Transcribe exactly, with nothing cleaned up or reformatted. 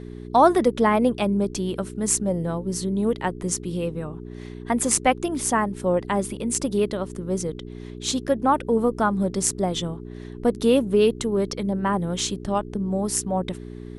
All the declining enmity of Miss Milner was renewed at this behaviour, and suspecting Sandford as the instigator of the visit, she could not overcome her displeasure, but gave way to it in a manner she thought the most mortifying.